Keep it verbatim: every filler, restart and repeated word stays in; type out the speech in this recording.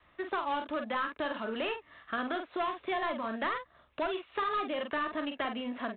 अर्थो डाक्टरहरूले हाम्रो स्वास्थ्यलाई भन्दा पैसालाई धेर प्राथमिकता दिन्छन्।